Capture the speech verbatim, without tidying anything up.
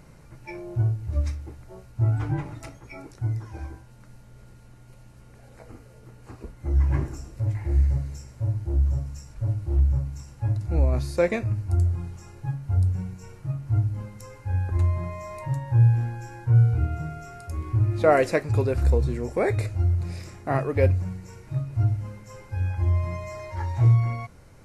Hold on a second. Sorry, technical difficulties real quick. Alright, we're good.